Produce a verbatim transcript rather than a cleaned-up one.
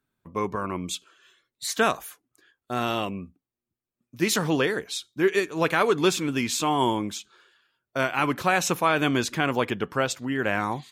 Bo Burnham's stuff. Um, these are hilarious. They're, it, like I would listen to these songs. Uh, I would classify them as kind of like a depressed Weird Al.